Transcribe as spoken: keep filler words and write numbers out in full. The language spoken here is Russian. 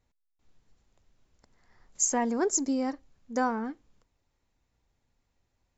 салют сбер да